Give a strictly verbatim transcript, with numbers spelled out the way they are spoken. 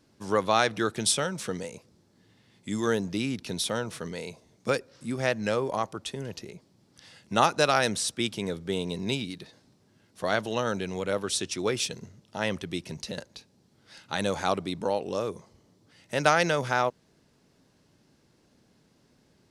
revived your concern for me. You were indeed concerned for me, but you had no opportunity. Not that I am speaking of being in need, for I have learned in whatever situation I am to be content. I know how to be brought low, and I know how